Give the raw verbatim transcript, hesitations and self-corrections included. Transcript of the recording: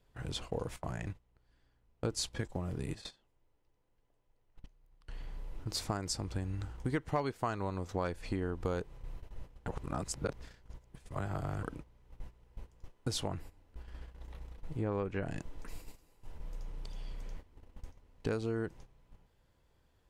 is horrifying. Let's pick one of these. Let's find something. We could probably find one with life here, but not that. Uh, this one. Yellow giant. Desert.